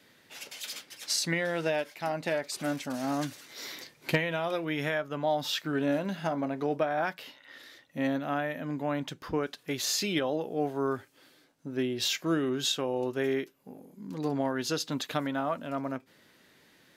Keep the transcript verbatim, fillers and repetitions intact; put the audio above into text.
smear that contact cement around. Okay, now that we have them all screwed in, I'm going to go back and I am going to put a seal over the screws so they are a little more resistant to coming out, and I'm going to